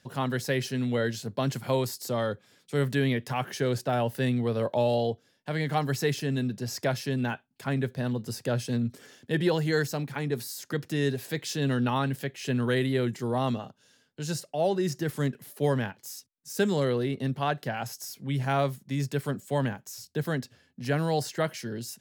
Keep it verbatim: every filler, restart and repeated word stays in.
conversation where just a bunch of hosts are sort of doing a talk show style thing where they're all having a conversation and a discussion, that kind of panel discussion. Maybe you'll hear some kind of scripted fiction or nonfiction radio drama. There's just all these different formats. Similarly, in podcasts, we have these different formats, different general structures